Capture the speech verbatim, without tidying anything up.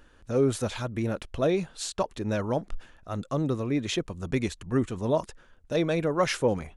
Those that had been at play stopped in their romp, and under the leadership of the biggest brute of the lot, they made a rush for me.